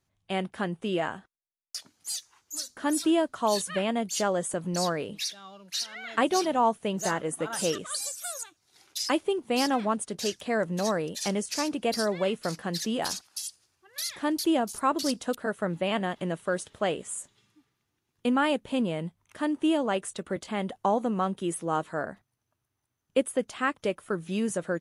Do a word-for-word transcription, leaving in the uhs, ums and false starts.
and Kunthea. Kunthea calls Vanna jealous of Nori. I don't at all think that is the case. I think Vanna wants to take care of Nori and is trying to get her away from Kunthea. Kunthea probably took her from Vanna in the first place. In my opinion, Kunthea likes to pretend all the monkeys love her. It's the tactic for views of her